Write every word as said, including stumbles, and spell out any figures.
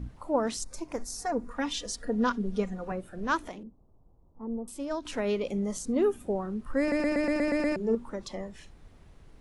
Of course, tickets so precious could not be given away for nothing, and the seal trade in this new form proved lucrative.